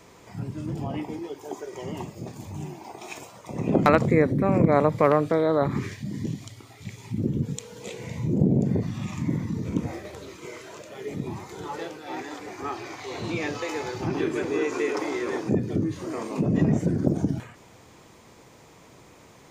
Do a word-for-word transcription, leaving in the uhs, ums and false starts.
అలా తీర్థం ఇంకా అలా పడి ఉంటావు కదా.